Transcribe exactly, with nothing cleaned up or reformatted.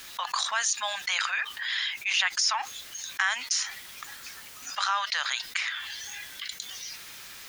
au croisement des rues Jackson and Broderick.